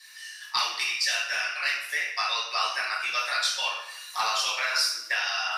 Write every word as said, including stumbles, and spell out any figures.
ha utilitzat Renfe per l'alternativa transport a les obres de